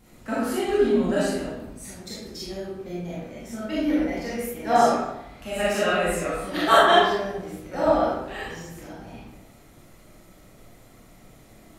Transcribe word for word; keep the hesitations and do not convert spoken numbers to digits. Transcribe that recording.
学生の時にも出してたの？そう、ちょっと違うペンネームで、そのペンネームは内緒ですけど、検索しちゃダメですよ。内緒なんですけど、実はね、